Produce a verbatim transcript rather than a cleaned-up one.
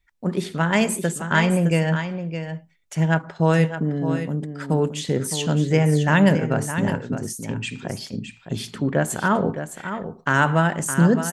Und ich weiß, ich dass, weiß einige, dass einige Therapeuten, Therapeuten und Coaches, Coaches schon sehr lange, sehr über das Nervensystem sprechen. sprechen. Ich tue das, ich auch. Tu das auch. Aber es Aber nützt